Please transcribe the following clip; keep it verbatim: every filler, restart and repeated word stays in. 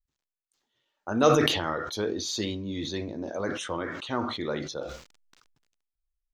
Another character is seen using an electronic calculator.